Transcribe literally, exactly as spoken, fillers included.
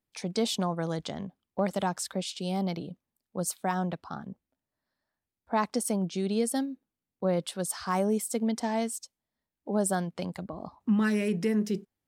traditional religion, Orthodox Christianity, was frowned upon. Practicing Judaism, which was highly stigmatized, was unthinkable. My identity